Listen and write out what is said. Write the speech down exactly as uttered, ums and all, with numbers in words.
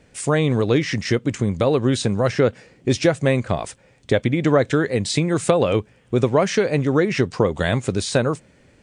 fraying relationship between Belarus and Russia is Jeff Mankoff, Deputy Director and Senior Fellow with the Russia and Eurasia Program for the Center